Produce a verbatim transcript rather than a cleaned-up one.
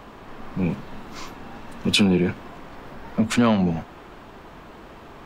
뭐 어쩐 일이야? 그냥 뭐